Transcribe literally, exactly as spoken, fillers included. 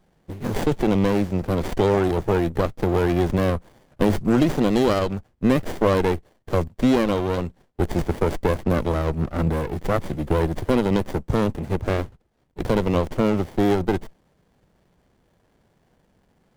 it's just an amazing kind of story of where he got to where he is now. And he's releasing a new album next Friday called D N O one, which is the first death metal album, and uh, it's absolutely great. It's kind of a mix of punk and hip hop. It's kind of an alternative feel, but it's